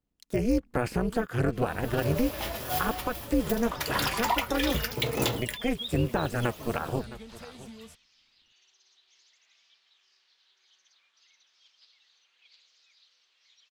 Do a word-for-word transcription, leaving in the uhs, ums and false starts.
केही प्रशंसकहरूद्वारा गरिने आपत्तिजनक भाषाको प्रयोग निकै चिन्ताजनक कुरा हो।